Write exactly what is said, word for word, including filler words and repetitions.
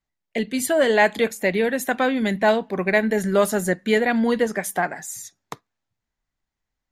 El piso del atrio exterior está pavimentado por grandes losas de piedra muy desgastadas.